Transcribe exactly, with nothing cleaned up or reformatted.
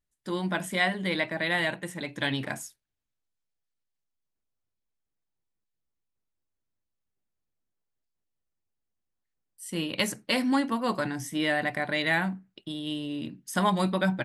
Tuve un parcial de la carrera de artes electrónicas. Sí, es, es muy poco conocida la carrera y somos muy pocas